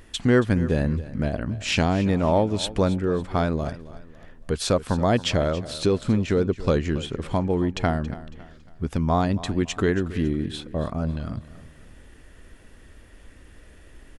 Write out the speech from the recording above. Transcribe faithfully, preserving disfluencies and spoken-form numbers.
Smurven then, madam, shine in all the splendor of high life, but suffer my child still to enjoy the pleasures of humble retirement, with a mind to which greater views are unknown.